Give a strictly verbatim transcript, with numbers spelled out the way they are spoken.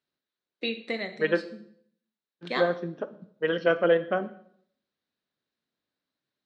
पीटते रहते हैं मिडिल उसको। क्या? क्लास इंसान मिडिल क्लास वाला इंसान